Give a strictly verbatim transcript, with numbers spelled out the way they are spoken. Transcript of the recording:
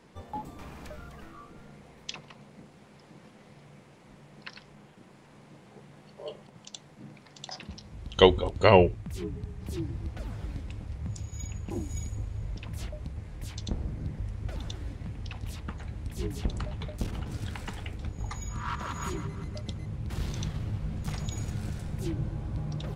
Go, go, go.